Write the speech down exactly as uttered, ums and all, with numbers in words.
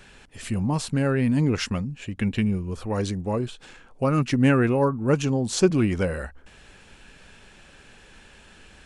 "If you must marry an Englishman," she continued with rising voice, "why don't you marry Lord Reginald Sidley there?"